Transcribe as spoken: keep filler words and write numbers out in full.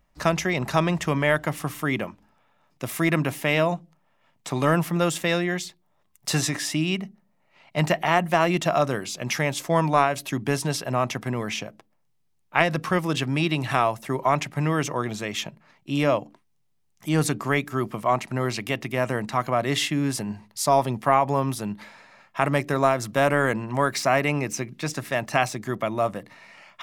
country and coming to America for freedom. The freedom to fail, to learn from those failures, to succeed, and to add value to others and transform lives through business and entrepreneurship. I had the privilege of meeting Hao through Entrepreneurs Organization, E O. E O is a great group of entrepreneurs that get together and talk about issues and solving problems and how to make their lives better and more exciting. It's a, just a fantastic group. I love it.